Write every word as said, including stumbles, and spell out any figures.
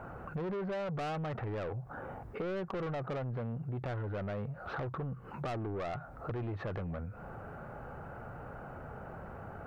नैरोजा बा मायथाइयाव ए करुणाकरनजों दिथा होजानाय सावथुन बालुआ रिलिज जादोंमोन।